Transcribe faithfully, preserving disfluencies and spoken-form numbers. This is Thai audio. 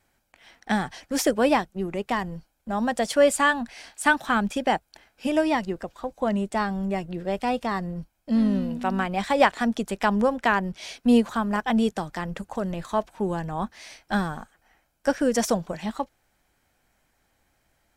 อ่ารู้สึกว่าอยากอยู่ด้วยกันเนาะมันจะช่วยสร้างสร้างความที่แบบเฮ้ยเราอยากอยู่กับครอบครัวนี้จังอยากอยู่ใกล้ๆกันอืมประมาณนี้ค่ะอยากทำกิจกรรมร่วมกันมีความรักอันดีต่อกันทุกคนในครอบครัวเนาะอ่าก็คือจะส่งผลให้ครอบ